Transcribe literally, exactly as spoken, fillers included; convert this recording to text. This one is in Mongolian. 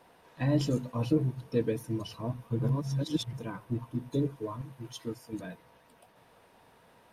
Айлууд олон хүүхэдтэй байсан болохоор хувиа салшил шударга хүүхдүүддээ хуваан хөгжлүүлсэн байна.